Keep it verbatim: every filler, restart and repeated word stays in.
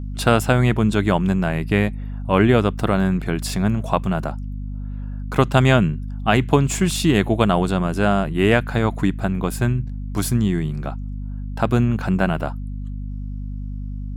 차 사용해 본 적이 없는 나에게 얼리 어댑터라는 별칭은 과분하다. 그렇다면 아이폰 출시 예고가 나오자마자 예약하여 구입한 것은 무슨 이유인가? 답은 간단하다.